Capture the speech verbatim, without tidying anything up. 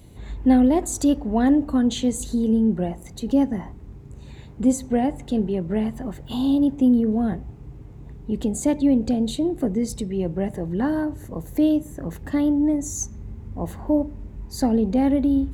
Now let's take one conscious healing breath together. This breath can be a breath of anything you want. You can set your intention for this to be a breath of love, of faith, of kindness, of hope, solidarity,